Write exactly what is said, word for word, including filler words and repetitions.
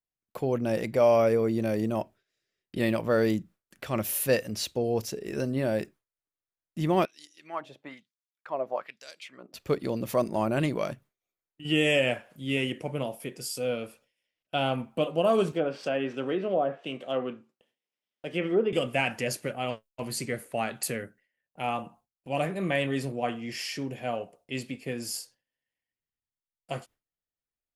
coordinated guy, or you know you're not you know you're not very kind of fit and sporty, then you know you might it might just be kind of like a detriment to put you on the front line anyway. Yeah, yeah, you're probably not fit to serve. Um, but what I was gonna say is the reason why I think I would, like, if it really got that desperate, I'd obviously go fight too. Um, but I think the main reason why you should help is because, like,